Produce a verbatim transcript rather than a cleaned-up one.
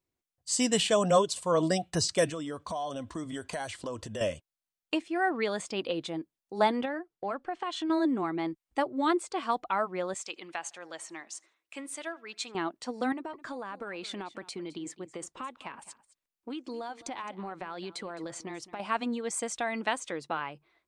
See the show notes for a link to schedule your call and improve your cash flow today. If you're a real estate agent, lender, or professional in Norman that wants to help our real estate investor listeners, consider reaching out to learn about collaboration opportunities with this podcast. We'd love to add more value to our listeners by having you assist our investors by